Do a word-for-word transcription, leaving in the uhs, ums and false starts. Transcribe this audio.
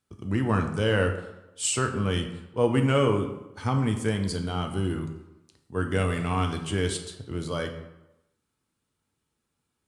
We weren't there, certainly. Well, we know how many things in Nauvoo were going on that just, it was like,